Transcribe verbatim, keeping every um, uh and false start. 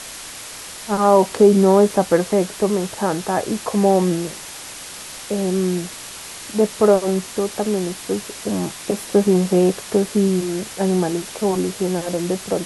Ah, ok, no, está perfecto, me encanta. Y como mm, em, de pronto también estos, mm, estos insectos y animales que evolucionaron de pronto